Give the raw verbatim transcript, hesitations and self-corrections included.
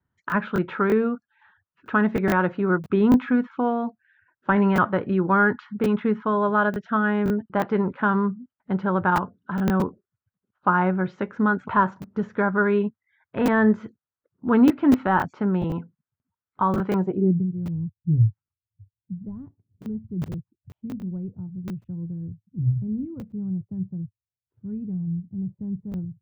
actually true, trying to figure out if you were being truthful, finding out that you weren't being truthful a lot of the time. That didn't come until about, I don't know, five or six months past discovery. And when you confess to me all the things that you had been doing, yeah. that lifted this huge weight off of your shoulders. Right. And you were feeling a sense of freedom and a sense of